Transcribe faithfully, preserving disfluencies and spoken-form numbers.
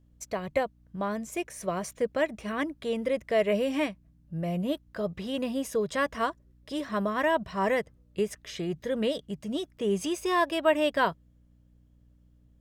Startup मानसिक स्वास्थ्य पर ध्यान केंद्रित कर रहे हैं, मैंने कभी नहीं सोचा था कि हमारा भारत इस क्षेत्र में इतनी तेजी से आगे बढ़ेगा।